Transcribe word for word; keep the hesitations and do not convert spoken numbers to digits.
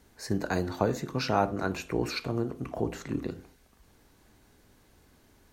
sind ein häufiger Schaden an Stoßstangen und Kotflügeln.